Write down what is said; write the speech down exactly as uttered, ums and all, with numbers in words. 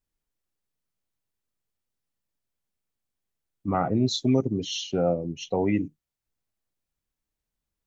مع ان السومر مش مش طويل.